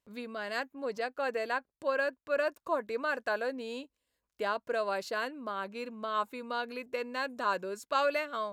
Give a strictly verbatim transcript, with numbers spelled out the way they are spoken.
विमानांत म्हज्या कदेलाक परत परत खोंटी मारतालो न्ही, त्या प्रवाशान मागीर माफी मागली तेन्ना धादोस पावलें हांव.